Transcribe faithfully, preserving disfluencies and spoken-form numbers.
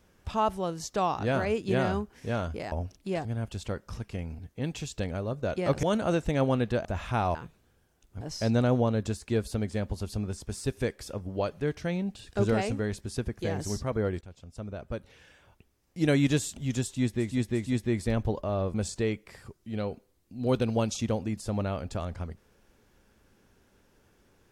Pavlov's dog, yeah, right? You yeah, know? Yeah. Yeah. Oh, yeah. I'm going to have to start clicking. Interesting. I love that. Yeah. Okay. One other thing I wanted to, the how. Yeah. Yes. And then I want to just give some examples of some of the specifics of what they're trained, because okay. there are some very specific things, yes. and we probably already touched on some of that. But, you know, you just you just use the use the use the example of mistake. You know, more than once you don't lead someone out into oncoming.